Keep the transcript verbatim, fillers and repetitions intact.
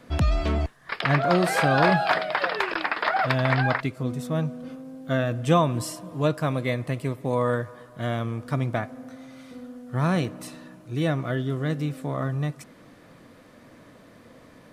And also, um, what do you call this one? Uh, Joms, welcome again. Thank you for um, coming back. Right. Liam, are you ready for our next?